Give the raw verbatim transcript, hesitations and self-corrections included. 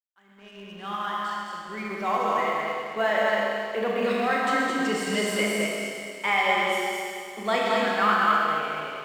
I may not agree with all of it, but it'll be hard to, to dismiss it as likely or not.